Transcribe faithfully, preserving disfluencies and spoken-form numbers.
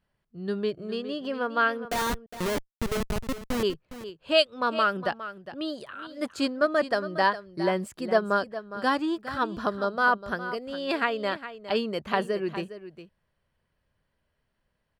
ꯅꯨꯃꯤꯠ ꯅꯤꯅꯤꯒꯤ ꯃꯃꯥꯡꯗ ꯔꯦꯁꯇꯣꯔꯦꯟꯠ ꯑꯗꯨꯒꯤ ꯍꯦꯛ ꯃꯃꯥꯡꯗ ꯃꯤ ꯌꯥꯝꯅ ꯆꯤꯟꯕ ꯃꯇꯝꯗ ꯂꯟꯆꯀꯤꯗꯃꯛ ꯒꯥꯔꯤ ꯈꯥꯝꯐꯝ ꯑꯃ ꯐꯪꯒꯅꯤ ꯍꯥꯏꯅ ꯑꯩꯅ ꯊꯥꯖꯔꯨꯗꯦ꯫